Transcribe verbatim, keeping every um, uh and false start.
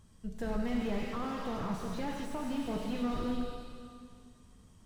membrii ai altor asociații sau dimpotrivă în